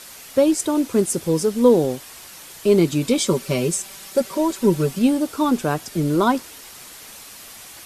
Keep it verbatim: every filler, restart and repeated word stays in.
based on principles of law. In a judicial case, the court will review the contract in light